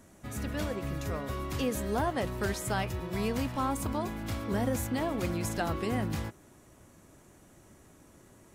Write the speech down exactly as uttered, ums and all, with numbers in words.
Stability control. Is love at first sight really possible? Let us know when you stop in.